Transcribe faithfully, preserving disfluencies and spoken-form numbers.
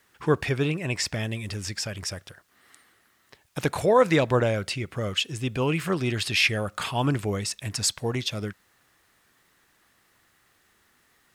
who are pivoting and expanding into this exciting sector. At the core of the Alberta IoT approach is the ability for leaders to share a common voice and to support each other.